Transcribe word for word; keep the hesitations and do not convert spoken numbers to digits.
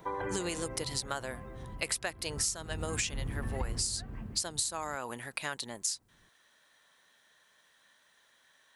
Louis looked at his mother, expecting some emotion in her voice, some sorrow in her countenance.